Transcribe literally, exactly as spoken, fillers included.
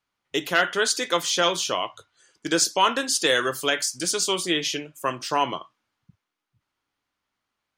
A characteristic of shell shock, the despondent stare reflects disassociation from trauma.